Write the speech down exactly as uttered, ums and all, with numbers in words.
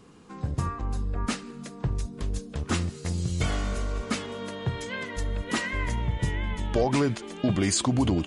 Pogled u blisku budućnost.